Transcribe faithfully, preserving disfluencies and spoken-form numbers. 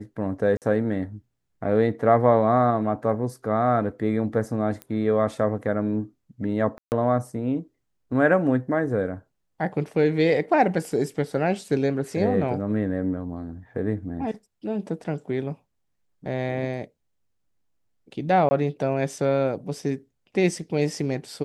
Pronto, é isso aí mesmo. Aí eu entrava lá, matava os caras, peguei um personagem que eu achava que era bem apelão assim. Não era muito, mas era. Aí quando foi ver. É claro, esse personagem, você lembra assim ou Eita, não? não me lembro, meu mano, infelizmente. Mas não, tá tranquilo. É, que da hora, então, essa você ter esse conhecimento